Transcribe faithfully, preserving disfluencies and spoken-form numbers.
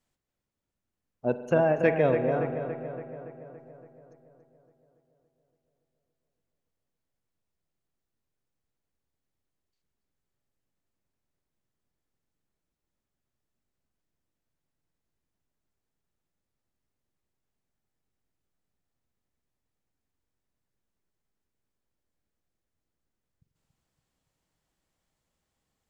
अच्छा, ऐसा क्या हो गया?